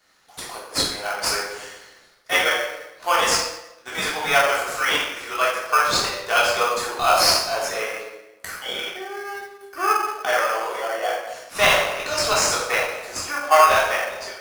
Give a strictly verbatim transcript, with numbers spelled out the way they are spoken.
screen, obviously. Anyway, point is, the music will be out there for free. If you would like to purchase it, it does go to us as a creator group. I don't know what we are yet. Family. It goes to us as a family, because you're a part of that family too.